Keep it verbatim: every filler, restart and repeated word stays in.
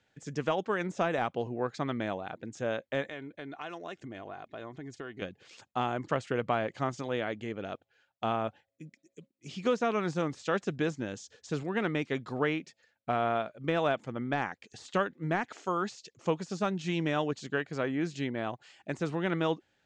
It's a developer inside Apple who works on the Mail app, and to, and, and and I don't like the Mail app. I don't think it's very good. Uh, I'm frustrated by it constantly. I gave it up. Uh, he goes out on his own, starts a business, says we're going to make a great uh, Mail app for the Mac. Start Mac first, focuses on Gmail, which is great because I use Gmail, and says we're going to build